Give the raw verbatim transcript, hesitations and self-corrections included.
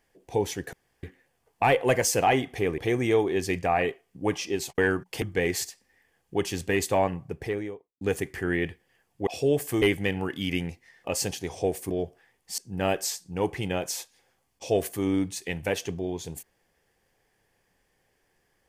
post-recovery. I like I said, I eat paleo. Paleo is a diet which is where cave-based, which is based on the Paleolithic period, where whole food cavemen were eating essentially whole food, nuts, no peanuts, whole foods and vegetables and